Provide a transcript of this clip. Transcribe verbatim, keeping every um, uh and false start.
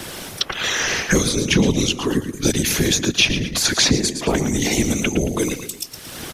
It was in Jordan's group that he first achieved success playing the Hammond organ.